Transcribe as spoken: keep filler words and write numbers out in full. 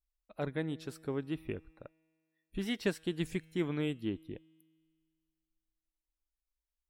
органического дефекта. Физически дефективные дети.